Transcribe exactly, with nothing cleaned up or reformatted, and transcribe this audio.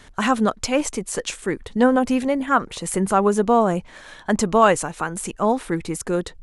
I have not tasted such fruit, no, not even in Hampshire, since I was a boy, and to boys I fancy all fruit is good.